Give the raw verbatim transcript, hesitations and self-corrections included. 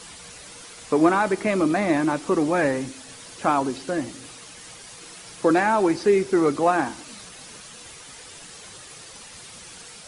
But when I became a man, I put away childish things. For now we see through a glass,